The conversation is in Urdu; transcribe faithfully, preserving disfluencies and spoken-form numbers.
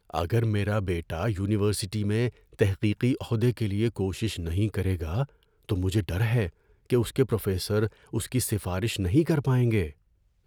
اگر میرا بیٹا یونیورسٹی میں تحقیقی عہدے کے لیے کوشش نہیں کرے گا تو مجھے ڈر ہے کہ اس کے پروفیسر اس کی سفارش نہیں کر پائیں گے۔